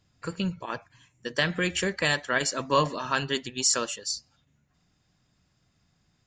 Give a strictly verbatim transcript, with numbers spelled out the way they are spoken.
cooking pot, the temperature cannot rise above one hundred degrees Celsius.